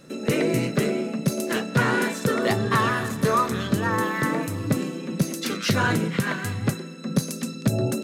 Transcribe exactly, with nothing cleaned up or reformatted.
Baby, the eyes don't, the eyes don't lie. You try it high.